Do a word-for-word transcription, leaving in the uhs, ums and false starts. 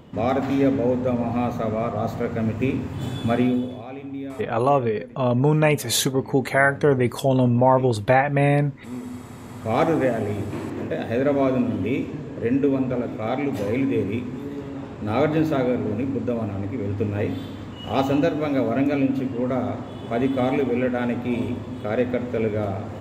భారతీయ బౌద్ధ మహాసభ రాష్ట్ర కమిటీ మరియు all India. I love it. Uh, Moon Knight's a super cool character. They call him Marvel's Batman. Car rally అంటే హైదరాబాద్ నుండి రెండు వందల కార్లు బయలుదేరి నాగార్జున సాగర్లోని బుద్ధవనానికి వెళ్తున్నాయి. ఆ సందర్భంగా వరంగల్ నుంచి కూడా పది కార్లు వెళ్ళడానికి కార్యకర్తలుగా